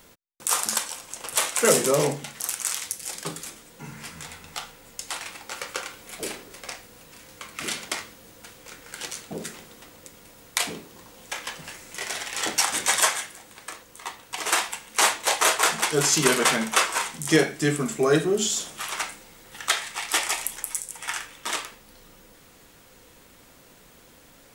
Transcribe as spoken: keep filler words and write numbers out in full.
There we go. Let's see if I can get different flavors.